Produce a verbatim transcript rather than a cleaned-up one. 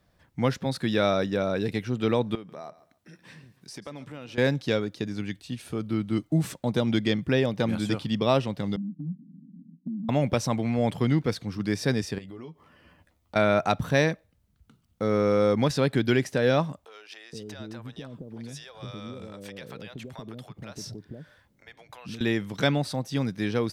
Moi, je pense qu'il y a, il y a, il y a quelque chose de l'ordre de... Bah, c'est pas non plus un G N qui a, qui a des objectifs de, de ouf en termes de gameplay, en termes de, d'équilibrage, en termes de... Vraiment, on passe un bon moment entre nous parce qu'on joue des scènes et c'est rigolo. Euh, après, euh, moi, c'est vrai que de l'extérieur, euh, j'ai hésité à intervenir pour dire euh, fais gaffe Adrien, tu prends un peu trop de place. Mais bon, quand je l'ai vraiment senti, on était déjà au